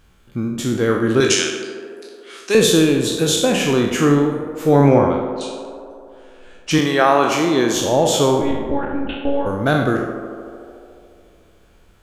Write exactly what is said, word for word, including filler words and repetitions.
to their religion. This is especially true for Mormons. Genealogy is also important for members